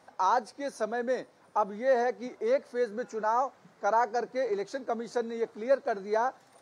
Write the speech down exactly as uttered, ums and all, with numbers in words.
आज के समय में अब ये है कि एक फेज में चुनाव करा करके इलेक्शन कमीशन ने ये क्लियर कर दिया